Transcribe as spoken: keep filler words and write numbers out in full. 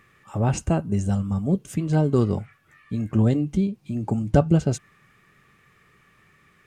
Abasta des del mamut fins al dodo, incloent-hi incomptables espècies.